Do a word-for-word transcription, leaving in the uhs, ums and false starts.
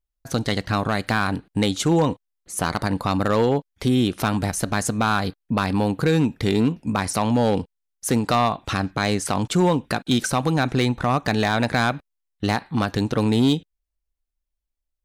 สนใจจากทางรายการในช่วงสารพันความรู้ที่ฟังแบบสบายๆบ่ายโมงครึ่งถึงบ่ายสองโมงซึ่งก็ผ่านไปสองช่วงกับอีกสองผลงานเพลงเพราะกันแล้วนะครับและมาถึงตรงนี้